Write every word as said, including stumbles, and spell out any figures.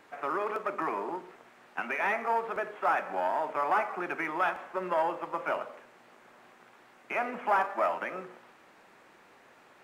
at the root of the groove, and the angles of its sidewalls are likely to be less than those of the fillet. In flat welding,